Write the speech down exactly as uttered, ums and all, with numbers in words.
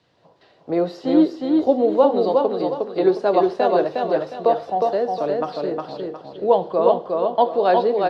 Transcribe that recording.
mais aussi, mais aussi promouvoir, promouvoir nos entreprises, nos entreprises et le savoir-faire de la filière sport française sur les marchés étrangers, ou encore, ou encore encourager, encourager